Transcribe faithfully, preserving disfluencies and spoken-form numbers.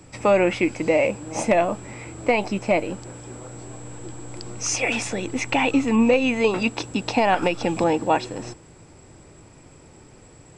photo shoot today. So, thank you, Teddy. Seriously, this guy is amazing. You you cannot make him blink. Watch this.